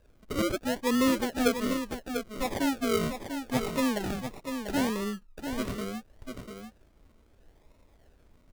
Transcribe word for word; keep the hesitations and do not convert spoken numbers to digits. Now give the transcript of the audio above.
Let the mover over, resting here, resting there, turning,